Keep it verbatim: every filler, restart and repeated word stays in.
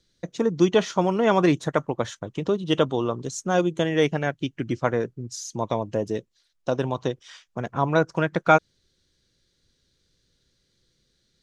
actually দুইটার সমন্বয়ে আমাদের ইচ্ছাটা প্রকাশ পায়, কিন্তু ওই যে যেটা বললাম যে স্নায়ুবিজ্ঞানীরা এখানে আর কি একটু ডিফারেন্স মতামত দেয় যে তাদের মতে মানে আমরা কোন একটা কাজ